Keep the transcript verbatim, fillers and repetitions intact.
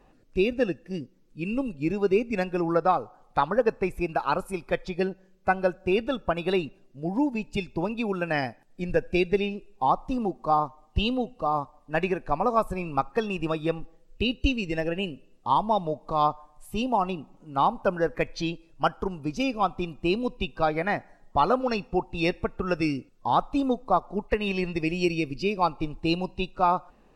தேர்தலுக்கு இன்னும் இருபதே தினங்கள் உள்ளதால் தமிழகத்தை சேர்ந்த அரசியல் கட்சிகள் தங்கள் தேர்தல் பணிகளை முழு வீச்சில் துவங்கியுள்ளன. இந்த தேர்தலில் அதிமுக, திமுக, நடிகர் கமலஹாசனின் மக்கள் நீதி மையம், டிடிவி தினகரனின் அமமுக, சீமானின் நாம் தமிழர் கட்சி மற்றும் விஜயகாந்தின் தேமுதிக என பலமுனை போட்டி ஏற்பட்டுள்ளது. அதிமுக கூட்டணியிலிருந்து வெளியேறிய விஜயகாந்தின் தேமுதிக